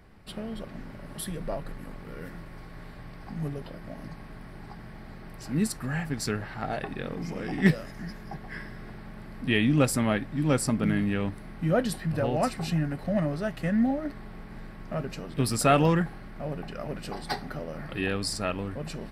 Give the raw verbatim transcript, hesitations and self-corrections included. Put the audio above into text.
So I was like, I see a balcony over there. It would look like one. So these graphics are high, yo. I was like, yeah. Yeah, you let somebody, you let something in, yo. Yo, I just peeped that wash machine in the corner. Was that Kenmore? I would have chosen. It was a side loader. I would have, I would have chosen a different color. Oh, yeah, it was a side loader. I would have chosen.